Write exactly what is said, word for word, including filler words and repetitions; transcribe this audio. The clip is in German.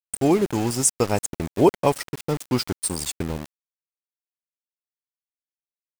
empfohlene Dosis bereits mit dem Brotaufstrich beim Frühstück zu sich genommen.